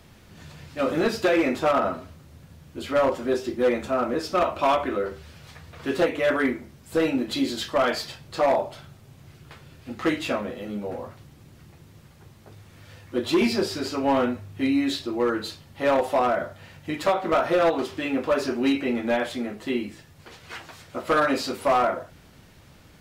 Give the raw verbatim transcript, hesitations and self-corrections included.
You know, in this day and time, this relativistic day and time, it's not popular to take everything that Jesus Christ taught and preach on it anymore. But Jesus is the one who used the words hellfire, who talked about hell as being a place of weeping and gnashing of teeth, a furnace of fire.